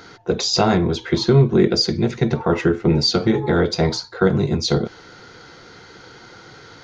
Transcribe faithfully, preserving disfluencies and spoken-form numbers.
The design was presumably a significant departure from the Soviet-era tanks currently in service.